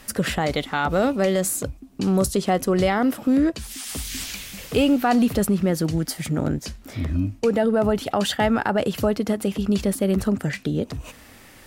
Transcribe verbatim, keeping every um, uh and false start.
geschaltet habe, weil das musste ich halt so lernen früh. Irgendwann lief das nicht mehr so gut zwischen uns. Mhm. Und darüber wollte ich auch schreiben, aber ich wollte tatsächlich nicht, dass er den Song versteht.